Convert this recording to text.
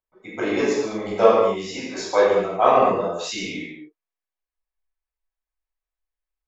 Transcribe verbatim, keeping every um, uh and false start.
и приветствуем недавний визит господина Аннана в Сирию.